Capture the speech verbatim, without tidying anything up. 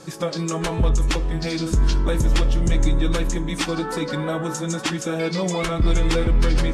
You stunting on my motherfucking haters. Life is what you make it, your life can be for the taking. I was in the streets, I had no one, I couldn't let it break me.